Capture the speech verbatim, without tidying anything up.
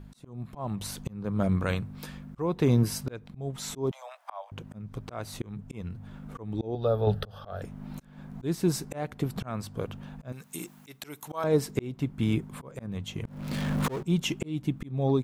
calcium pumps in the membrane, proteins that move sodium out and potassium in from low level to high. This is active transport, and it, it requires A T P for energy. For each A T P molecule